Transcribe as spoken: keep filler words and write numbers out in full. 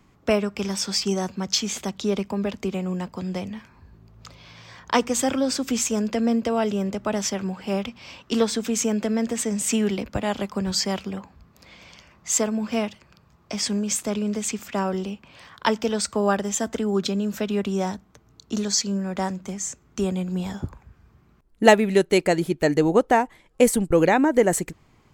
pero que la sociedad machista quiere convertir en una condena. Hay que ser lo suficientemente valiente para ser mujer y lo suficientemente sensible para reconocerlo. Ser mujer es un misterio indescifrable al que los cobardes atribuyen inferioridad y los ignorantes tienen miedo. La Biblioteca Digital de Bogotá es un programa de la Secretaría